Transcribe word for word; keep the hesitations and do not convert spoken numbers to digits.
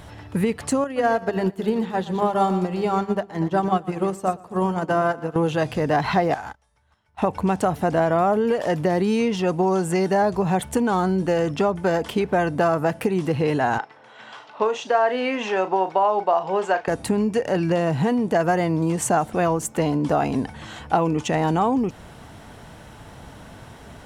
ویکتوریا بلندترین هجمارا مریان ده انجام ویروسا کرونا ده ده روژه که ده هیا. حکومت فدرال داری جبو زیده گوهرتنان ده جاب کیپر ده وکری ده هیله. هوشداری جبو باو با هوزک تند لهن دور نیو ساوث ویلز دین داین. او نوچیانا و